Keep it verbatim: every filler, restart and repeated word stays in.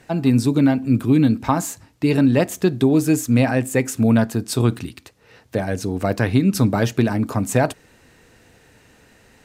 den sogenannten grünen Pass, deren letzte Dosis mehr als sechs Monate zurückliegt. Wer also weiterhin zum Beispiel ein Konzert